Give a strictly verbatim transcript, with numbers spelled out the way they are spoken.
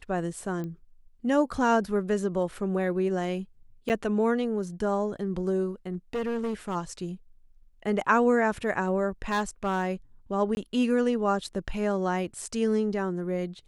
by the sun. No clouds were visible from where we lay, yet the morning was dull and blue and bitterly frosty, and hour after hour passed by while we eagerly watched the pale light stealing down the ridge